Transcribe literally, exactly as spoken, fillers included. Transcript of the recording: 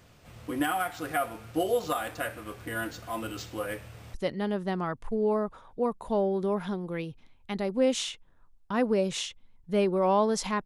We now actually have a bullseye type of appearance on the display. That none of them are poor or cold or hungry, and I wish, I wish they were all as happy